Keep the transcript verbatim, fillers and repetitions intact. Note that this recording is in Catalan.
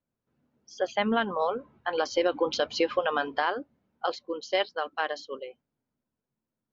S'assemblen molt, en la seva concepció fonamental, als concerts del pare Soler.